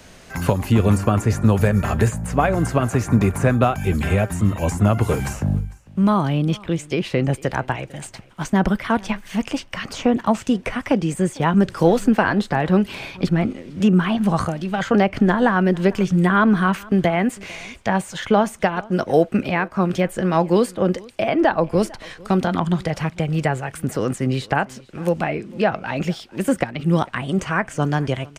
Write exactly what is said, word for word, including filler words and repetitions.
Vom vierundzwanzigsten November bis zweiundzwanzigsten Dezember im Herzen Osnabrücks. Moin, ich grüße dich, schön, dass du dabei bist. Osnabrück haut ja wirklich ganz schön auf die Kacke dieses Jahr mit großen Veranstaltungen. Ich meine, die Maiwoche, die war schon der Knaller mit wirklich namhaften Bands. Das Schlossgarten Open Air kommt jetzt im August und Ende August kommt dann auch noch der Tag der Niedersachsen zu uns in die Stadt. Wobei, ja, eigentlich ist es gar nicht nur ein Tag, sondern direkt